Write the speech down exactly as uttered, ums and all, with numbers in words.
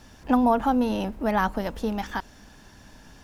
น้องโมดพอมีเวลาคุยกับพี่ไหมคะ